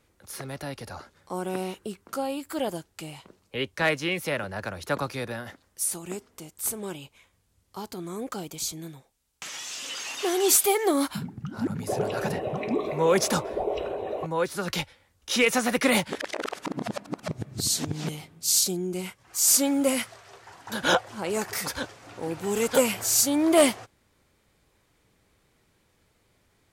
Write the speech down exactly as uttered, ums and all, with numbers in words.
冷たいけど。あれ一回いくらだっけ？一回人生の中の一呼吸分。それってつまりあと何回で死ぬの？何してんの？あの水の中でもう一度もう一度だけ消えさせてくれ。死んで死んで死んで早く溺れて死んで。